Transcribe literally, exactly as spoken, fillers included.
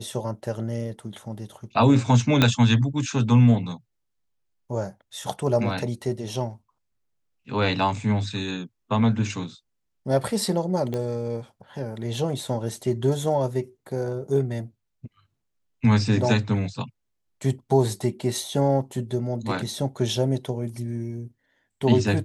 sur Internet où ils font des trucs et Ah oui, tout. franchement, il a changé beaucoup de choses dans le monde. Ouais, surtout la Ouais, mentalité des gens. ouais, il a influencé pas mal de choses. Mais après, c'est normal. Euh, frère, les gens, ils sont restés deux ans avec euh, eux-mêmes. Ouais, c'est Donc, exactement ça. tu te poses des questions, tu te demandes des Ouais, questions que jamais t'aurais dû, t'aurais pu exact.